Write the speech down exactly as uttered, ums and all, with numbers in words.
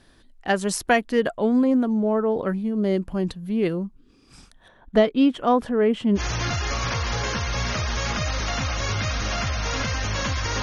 as respected only in the mortal or human point of view, that each alteration